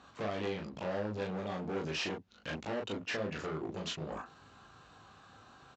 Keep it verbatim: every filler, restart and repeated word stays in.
Friday, and Paul then went on board the ship, and Paul took charge of her once more.